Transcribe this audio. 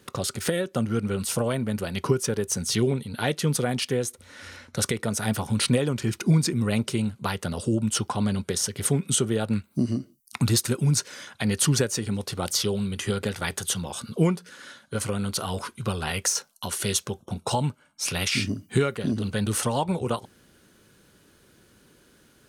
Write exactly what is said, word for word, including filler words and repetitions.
Podcast gefällt, dann würden wir uns freuen, wenn du eine kurze Rezension in iTunes reinstellst. Das geht ganz einfach und schnell und hilft uns im Ranking weiter nach oben zu kommen und besser gefunden zu werden. Mhm. Und ist für uns eine zusätzliche Motivation, mit Hörgeld weiterzumachen. Und wir freuen uns auch über Likes auf facebook punkt com slash Hörgeld. Und wenn du Fragen oder